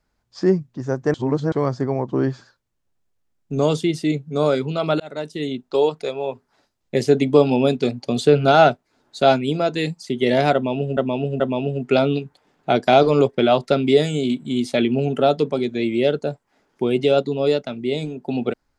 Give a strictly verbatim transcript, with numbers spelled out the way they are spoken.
Sí, quizás tiene su sensación así como tú dices. No, sí, sí, no, es una mala racha y todos tenemos ese tipo de momentos. Entonces, nada, o sea, anímate, si quieres armamos un, armamos un, armamos un plan acá con los pelados también y, y salimos un rato para que te diviertas. Puedes llevar a tu novia también como